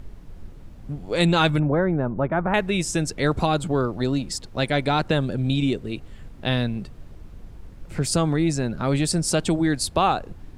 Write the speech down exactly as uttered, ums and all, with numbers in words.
And I've been wearing them. Like, I've had these since AirPods were released. Like, I got them immediately. And for some reason, I was just in such a weird spot